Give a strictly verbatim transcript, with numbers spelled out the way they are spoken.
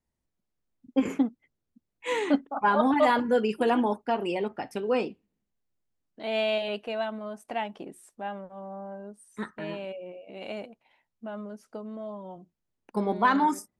Vamos hablando, dijo la mosca, ría los cachos el güey. Eh, que vamos tranquis, vamos, Ah, ah. eh, eh, vamos como, Como mm, vamos